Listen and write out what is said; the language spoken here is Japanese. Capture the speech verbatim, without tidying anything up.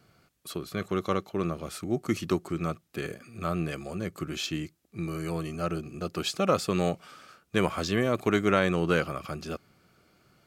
そうですね、これからコロナがすごくひどくなって何年もね苦しむようになるんだとしたら、そのでも初めはこれぐらいの穏やかな感じだ